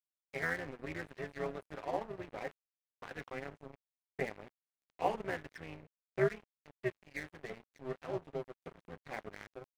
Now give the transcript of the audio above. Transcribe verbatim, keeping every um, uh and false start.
Aaron and the leaders of Israel listed all the Levites by their clans and families, all the men between thirty and fifty years of age who were eligible for service in the tabernacle,